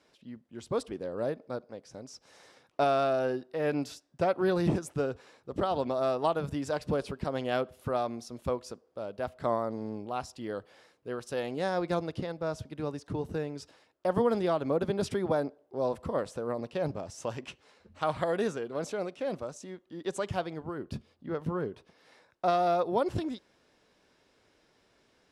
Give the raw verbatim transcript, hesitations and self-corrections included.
you, you're supposed to be there, right? That makes sense. Uh, and that really is the, the problem. Uh, a lot of these exploits were coming out from some folks at uh, DEF CON last year. They were saying, yeah, we got on the CAN bus, we could do all these cool things. Everyone in the automotive industry went, well, of course, they were on the CAN bus. Like, how hard is it? Once you're on the CAN bus, you, you, it's like having a root. You have root. Uh, one thing that